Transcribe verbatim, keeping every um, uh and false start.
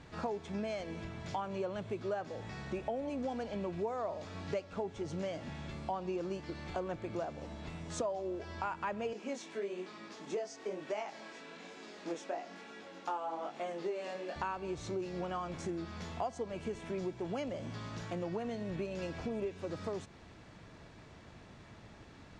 coach men on the Olympic level. The only woman in the world that coaches men on the elite Olympic level. So I, I made history just in that respect. Uh, and then obviously went on to also make history with the women, and the women being included for the first